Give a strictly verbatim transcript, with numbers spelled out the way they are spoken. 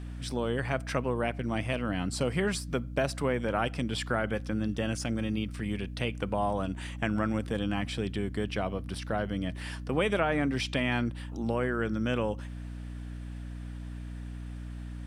lawyer, have trouble wrapping my head around. So here's the best way that I can describe it, and then Dennis, I'm going to need for you to take the ball and, and run with it and actually do a good job of describing it. The way that I understand lawyer in the middle